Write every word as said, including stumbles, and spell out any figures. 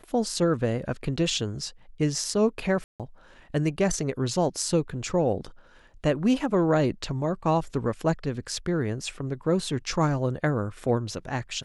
thoughtful survey of conditions is so careful and the guessing at results so controlled that we have a right to mark off the reflective experience from the grosser trial and error forms of action.